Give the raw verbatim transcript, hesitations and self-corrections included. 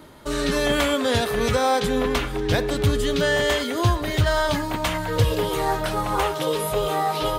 मैं खुदा जूं, मैं तो तुझ में यूं मिला हूं। मेरी आँखों की सियाही